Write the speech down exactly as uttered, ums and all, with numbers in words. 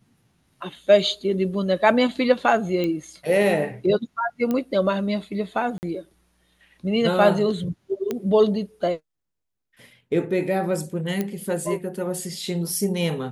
A festinha de boneca. A minha filha fazia isso. É. Eu não fazia muito, não, mas a minha filha fazia. Menina não. fazia os bolos, bolo de terra. Eu pegava as bonecas e fazia que eu estava assistindo cinema.